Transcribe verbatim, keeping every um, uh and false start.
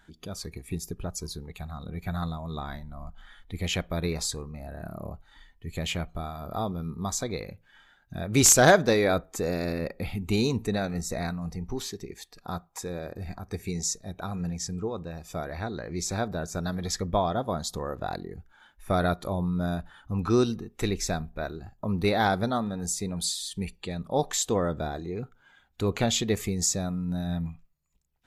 Alltså, finns det platser som du kan handla? Du kan handla online och du kan köpa resor med det och du kan köpa ja, men massa grejer. Vissa hävdar ju att eh, det inte nödvändigtvis är någonting positivt. Att, eh, att det finns ett användningsområde för det heller. Vissa hävdar att nej, men det ska bara vara en store of value. För att om, om guld till exempel, om det även används inom smycken och store of value, då kanske det finns en,